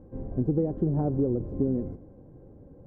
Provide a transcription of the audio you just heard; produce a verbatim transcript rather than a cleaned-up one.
until they actually have real experience.